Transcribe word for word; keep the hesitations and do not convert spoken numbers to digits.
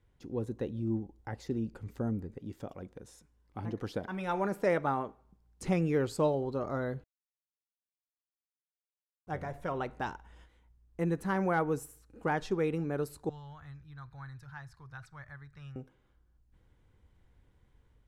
was it that you actually confirmed that, that you felt like this? one hundred percent. I mean, I want to say about ten years old or, or like I felt like that. In the time where I was graduating middle school and, you know, going into high school, that's where everything